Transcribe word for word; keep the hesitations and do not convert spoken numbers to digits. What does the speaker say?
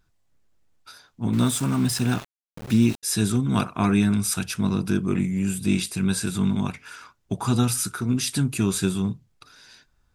Ondan sonra mesela bir sezon var. Arya'nın saçmaladığı böyle yüz değiştirme sezonu var. O kadar sıkılmıştım ki o sezon.